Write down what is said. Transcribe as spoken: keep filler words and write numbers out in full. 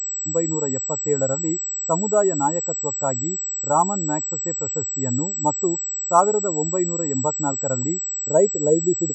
ಒಂಬೈನೂರ ಎಪ್ಪತ್ತೇಳರಲ್ಲಿ ಸಮುದಾಯ ನಾಯಕತ್ವಕ್ಕಾಗಿ ರಾಮನ್ ಮ್ಯಾಗ್ಸೆಸೆ ಪ್ರಶಸ್ತಿಯನ್ನು ಮತ್ತು ಸಾವಿರದ ಒಂಬೈನೂರ ಎಂಬತ್ನಾಲ್ಕರಲ್ಲಿ ರೈಟ್ ಲೈವ್ಲಿಹುಡ್